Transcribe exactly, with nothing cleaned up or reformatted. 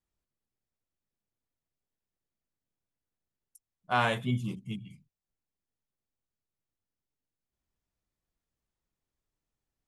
Ah, entendi, entendi.